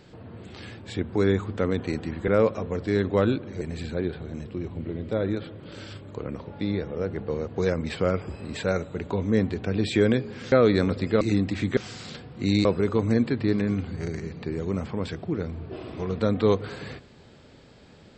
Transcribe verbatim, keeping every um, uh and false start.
se puede justamente identificar a partir del cual es necesario hacer estudios complementarios, colonoscopías, ¿verdad?, que puedan visualizar precozmente estas lesiones, y diagnosticar, identificar, y precozmente tienen, este, de alguna forma se curan. Por lo tanto,